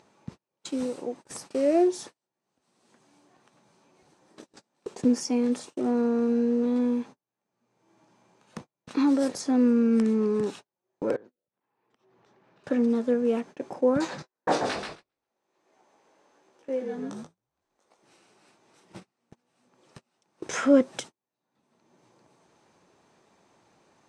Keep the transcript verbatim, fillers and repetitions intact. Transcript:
two oak stairs, some sandstone. How about some, put another reactor core. Three of them. Put